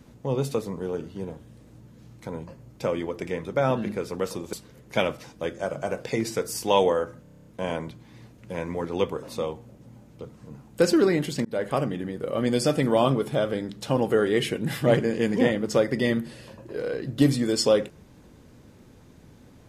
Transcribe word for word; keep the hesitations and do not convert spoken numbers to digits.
Well, this doesn't really, you know, kind of tell you what the game's about mm-hmm. because the rest of the things kind of like at a, at a pace that's slower and and more deliberate. So, but you know. That's a really interesting dichotomy to me, though. I mean, there's nothing wrong with having tonal variation, right, in, in the yeah. game. It's like the game uh, gives you this like